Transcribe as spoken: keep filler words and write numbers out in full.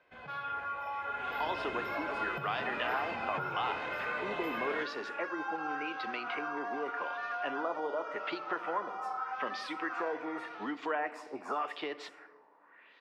Also, what keeps your ride or die alive. eBay Motors has everything you need to maintain your vehicle and level it up to peak performance. From superchargers, roof racks, exhaust kits,